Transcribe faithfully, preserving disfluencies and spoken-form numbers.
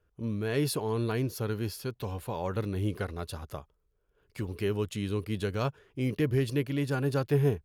میں اس on line service سے تحفہ آرڈر نہیں کرنا چاہتا کیونکہ وہ چیزوں کی جگہ اینٹیں بھیجنے کے لیے جانے جاتے ہیں۔